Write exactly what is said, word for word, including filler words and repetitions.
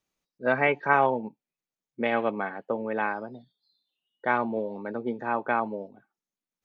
แล้วให้ข้าวแมวกับหมาตรงเวลาเปล่าเนี่ยเก้าโมงมันต้องกินข้าวเก้าโมงอะ